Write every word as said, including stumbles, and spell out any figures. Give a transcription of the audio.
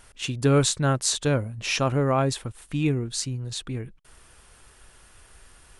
She durst not stir, and shut her eyes for fear of seeing a spirit.